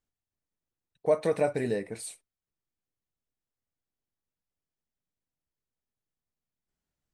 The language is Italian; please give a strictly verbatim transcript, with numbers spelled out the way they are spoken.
quattro a tre per i Lakers.